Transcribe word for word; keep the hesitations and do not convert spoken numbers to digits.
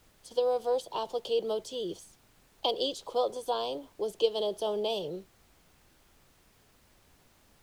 to the reverse applique motifs, and each quilt design was given its own name.